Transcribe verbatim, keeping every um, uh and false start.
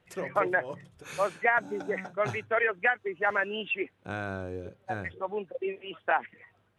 Con, con Sgarbi, con Vittorio Sgarbi siamo amici. Eh, eh. Da questo punto di vista